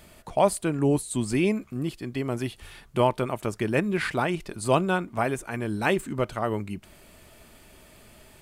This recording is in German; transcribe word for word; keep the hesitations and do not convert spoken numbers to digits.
kostenlos zu sehen, nicht indem man sich dort dann auf das Gelände schleicht, sondern weil es eine Live-Übertragung gibt.